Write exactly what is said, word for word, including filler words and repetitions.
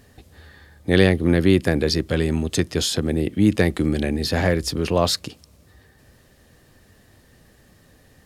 neljäkymmentäviisi desibeliin, mutta sitten jos se meni viisikymmentä, niin se häiritsevyys laski.